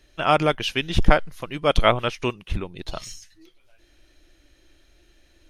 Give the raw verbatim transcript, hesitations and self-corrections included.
Steinadler Geschwindigkeiten von über dreihundert Stundenkilometern.